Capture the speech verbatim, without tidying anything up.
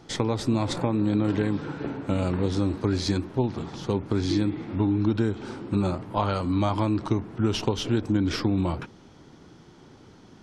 Саласын ашқан, мен ойлаймын, біздің президент болды. Сол президент бүгінгі де маған көп үлес қосып еді мені шуыма.